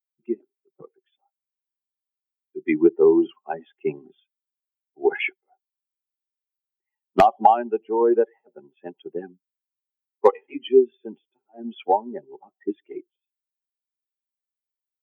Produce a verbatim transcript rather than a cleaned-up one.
give the perfect Son to be with those wise kings who worship her. Not mine the joy that heaven sent to them, for ages since time swung and locked his gates.